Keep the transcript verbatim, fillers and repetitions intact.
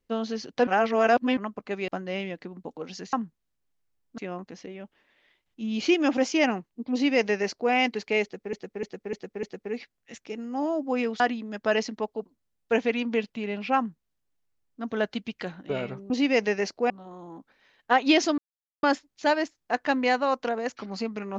Entonces, también raro, ¿no? Porque había pandemia, que hubo un poco de recesión, qué sé yo. Y sí, me ofrecieron, inclusive de descuento, es que este, pero este, pero este, pero este, pero este, pero dije, es que no voy a usar y me parece un poco, preferí invertir en RAM, no por la típica, eh, Claro. inclusive de descuento. no. Ah, y eso más, ¿sabes? Ha cambiado otra vez, como siempre, no